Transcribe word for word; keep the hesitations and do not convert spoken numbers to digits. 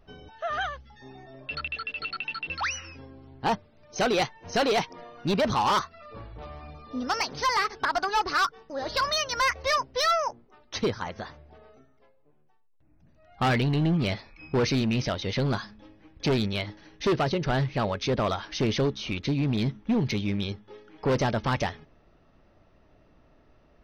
哎，小李，小李，你别跑啊！你们每次来，爸爸都要跑，我要消灭你们！biu biu。这孩子。二零零零年，我是一名小学生了。这一年，税法宣传让我知道了税收取之于民，用之于民，国家的发展。